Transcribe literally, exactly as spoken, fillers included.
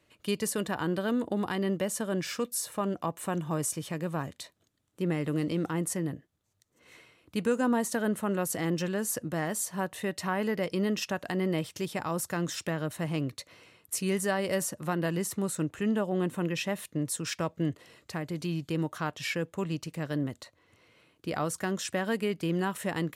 geht es unter anderem um einen besseren Schutz von Opfern häuslicher Gewalt. Die Meldungen im Einzelnen. Die Bürgermeisterin von Los Angeles, Bass, hat für Teile der Innenstadt eine nächtliche Ausgangssperre verhängt. Ziel sei es, Vandalismus und Plünderungen von Geschäften zu stoppen, teilte die demokratische Politikerin mit. Die Ausgangssperre gilt demnach für ein